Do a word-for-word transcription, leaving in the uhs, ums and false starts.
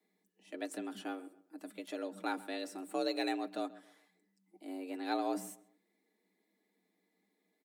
שבעצם עכשיו התפקיד שלו הוחלף, והריסון פורד יגלם אותו, גנרל רוס